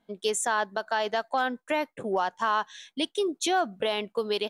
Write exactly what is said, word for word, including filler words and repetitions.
के साथ बाकायदा कॉन्ट्रैक्ट हुआ था, लेकिन जब ब्रांड को मेरे